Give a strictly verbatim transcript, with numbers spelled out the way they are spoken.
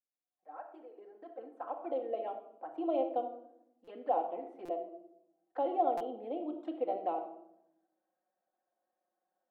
ராத்திரியிலிருந்து பெண் சாப்பிடவில்லையாம், பசிமயக்கம் என்றார்கள் சிலர். கல்யாணி நினைவுற்று கிடந்தாள்.